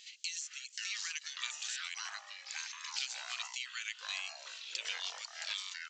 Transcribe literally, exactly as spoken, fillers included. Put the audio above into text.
is the theoretical Death Decider, that doesn't want to theoretically develop uh,